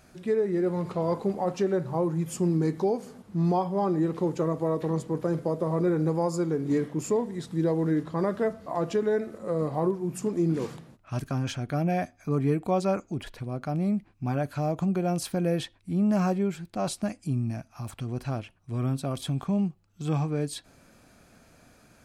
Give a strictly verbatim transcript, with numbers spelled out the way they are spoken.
Երկերը Երևան քաղաքում աճել են հարյուր հիսունմեկով, մահվան ելքով ճանապարհատրանսպորտային պատահարները նվազել են երկուսով, իսկ վիրավորների քանակը աճել են հարյուր ութսունինով։ Հատկանշական է, որ երկու հազար ութ թվականին մայրաքաղաքում գրանցվել էր ինը հարյուր տասնինը ավտովթար, որոնց արդյունքում զոհվեց